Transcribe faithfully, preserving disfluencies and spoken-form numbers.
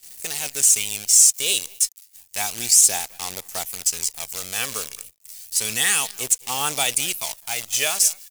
it's going to have the same state that we've set on the preferences of Remember Me. So now it's on by default. I just